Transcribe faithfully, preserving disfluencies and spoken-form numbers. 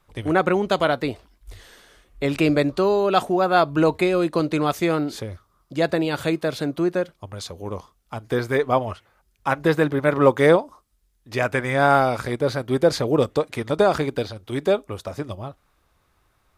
Dime. Una pregunta para ti. ¿El que inventó la jugada bloqueo y continuación sí. ya tenía haters en Twitter? Hombre, seguro. Antes de, vamos, antes del primer bloqueo ya tenía haters en Twitter, seguro. Quien no tenga haters en Twitter lo está haciendo mal.